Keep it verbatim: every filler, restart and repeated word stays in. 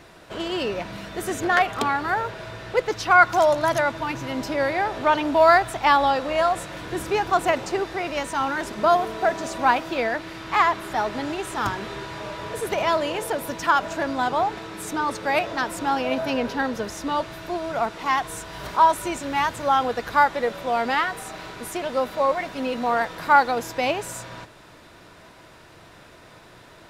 E. This is Knight Armor with the charcoal leather appointed interior, running boards, alloy wheels. This vehicle's had two previous owners, both purchased right here at Feldman Nissan. This is the L E, so it's the top trim level. It smells great, not smelling anything in terms of smoke, food, or pets. All season mats along with the carpeted floor mats. The seat will go forward if you need more cargo space.